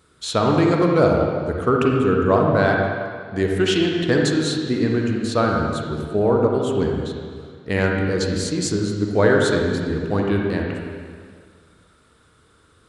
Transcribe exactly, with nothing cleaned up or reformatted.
Sounding of a bell, the curtains are drawn back, the officiant tenses the image in silence with four double swings, and as he ceases, the choir sings the appointed anthem.